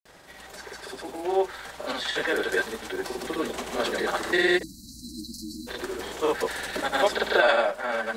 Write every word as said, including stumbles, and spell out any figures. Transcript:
そこをしっかりとやっていくということに、まあ、当てて、そうそう、まあ、そういったら、何